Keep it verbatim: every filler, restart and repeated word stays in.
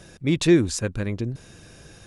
Me too, said Pennington.